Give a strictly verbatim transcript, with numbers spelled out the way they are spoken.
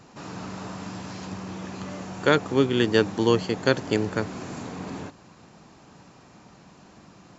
как выглядят блохи картинка